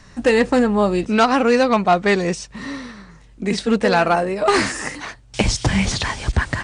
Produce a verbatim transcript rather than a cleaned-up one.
Teléfono móvil. No haga ruido con papeles. Disfrute la radio. Esto es Radio Paca.